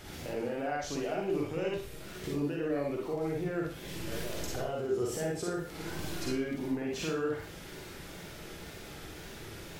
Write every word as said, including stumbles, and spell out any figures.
And then actually under the hood, a little bit around the corner here, uh, there's a sensor to make sure